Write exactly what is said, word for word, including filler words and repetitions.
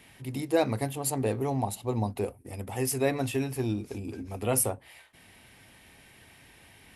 جديده ما كانش مثلا بيقابلهم مع اصحاب المنطقه. يعني بحس دايما شله ال- ال- المدرسه